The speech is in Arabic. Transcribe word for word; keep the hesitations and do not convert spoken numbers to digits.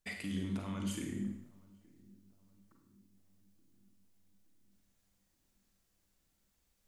احكي لي انت عملت ايه.